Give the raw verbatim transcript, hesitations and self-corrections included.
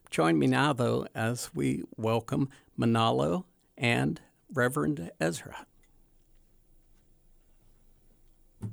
Join me now, though, as we welcome Manalo and Reverend Ezra.